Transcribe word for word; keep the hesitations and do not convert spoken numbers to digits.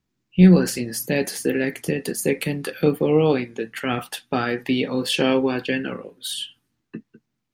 He was instead selected second overall in the draft by the Oshawa Generals.